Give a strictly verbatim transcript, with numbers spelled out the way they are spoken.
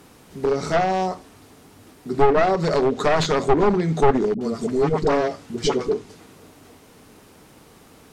ברכה גדולה וארוכה שאנחנו לא אומרים כל יום, אנחנו אומרים אותה בשבתות.